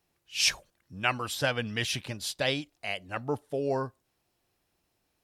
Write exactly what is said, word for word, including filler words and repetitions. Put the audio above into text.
Number seven, Michigan State at number four.